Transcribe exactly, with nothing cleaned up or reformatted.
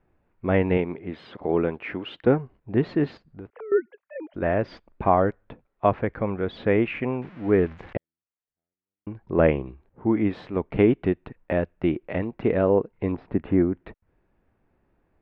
My name is Roland Schuster. This is the third last part of a conversation with Anne Lane, who is located at the N T L Institute